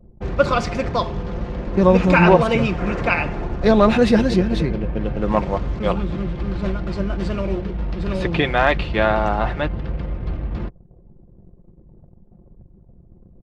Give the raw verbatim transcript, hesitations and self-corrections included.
ادخل على سكتك طب. يلا نتكعب الله لا يهينكم نتكعب. يلا احلى شيء احلى شيء احلى شيء. حلو حلو مره. يلا نزلنا نزلنا نزلنا نزلنا. سكين معك يا احمد.